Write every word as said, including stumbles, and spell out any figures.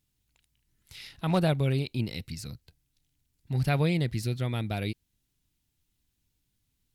اما درباره این اپیزود، محتوای این اپیزود را من برای